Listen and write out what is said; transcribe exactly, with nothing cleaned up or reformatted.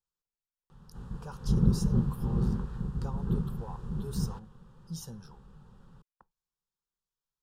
Quartier de Sainte-Croze, quarante-trois, deux cents Yssingeaux